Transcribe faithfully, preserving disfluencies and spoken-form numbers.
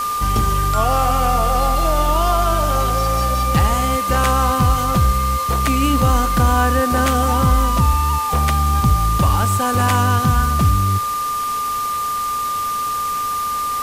ऐदा किवा कारना पासला